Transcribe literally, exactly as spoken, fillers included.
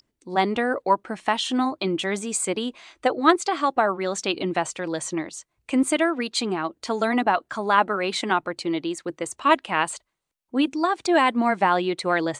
lender, or professional in Jersey City that wants to help our real estate investor listeners, consider reaching out to learn about collaboration opportunities with this podcast. We'd love to add more value to our listeners.